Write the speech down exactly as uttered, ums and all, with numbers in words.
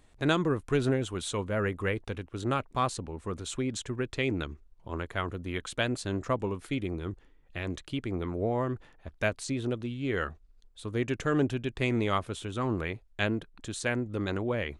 The number of prisoners was so very great that it was not possible for the Swedes to retain them, on account of the expense and trouble of feeding them, and keeping them warm at that season of the year. So they determined to detain the officers only, and to send the men away.